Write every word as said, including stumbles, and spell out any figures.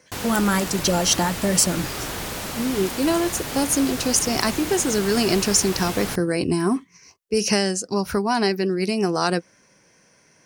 Who am I to judge that person? Mm, you know, that's that's an interesting, I think this is a really interesting topic for right now because, well, for one, I've been reading a lot of